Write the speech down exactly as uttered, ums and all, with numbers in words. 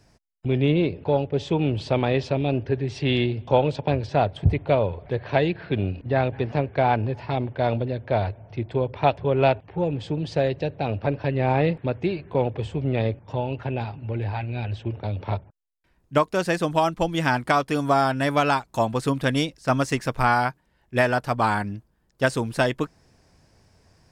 มื้อนี้กองประชุมสมัยสามัญเทื่อที่สี่ของสภาแห่งชาติชุดที่เก้าได้ไขขึ้นอย่างเป็นทางการในท่ามกลางบรรยากาศที่ทั่วภาคทั่วรัฐร่วมสุมใส่จัดตั้งพันขยายมติกองประชุมใหญ่ของคณะบริหารงานศูนย์กลางพรรคดร.ไสสมพรพรหมวิหารกล่าวเติมว่าในวาระของประชุมเทื่อนี้สมาชิกสภาและรัฐบาลจะสุมใส่ปึก